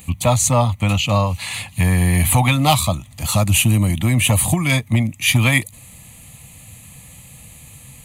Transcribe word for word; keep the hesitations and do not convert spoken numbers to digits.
טסה, בין השאר פוגל נחל, אחד השירים הידועים שהפכו למין שירי